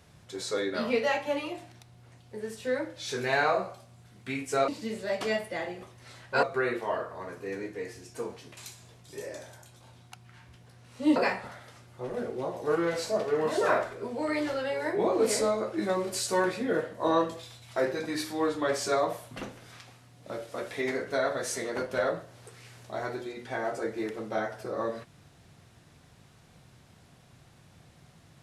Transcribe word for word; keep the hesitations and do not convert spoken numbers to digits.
Just so you know. You hear that, Kenny? Is this true? Chanel beats up. She's like, yes, Daddy. Up Braveheart on a daily basis, don't you? Yeah. Okay. All right. Well, where do we start? Where do we want to start? We're in the living room. Well, let's uh, you know, let's start here. Um, I did these floors myself. I, I painted them. I sanded them. I had the V pads. I gave them back to um.